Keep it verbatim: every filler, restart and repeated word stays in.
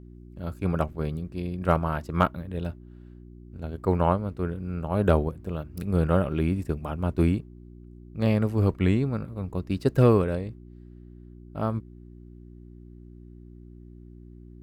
À, khi mà đọc về những cái drama trên mạng ấy, đây là là cái câu nói mà tôi đã nói ở đầu ấy, tức là những người nói đạo lý thì thường bán ma túy. Nghe nó vừa hợp lý mà nó còn có tí chất thơ ở đấy. À,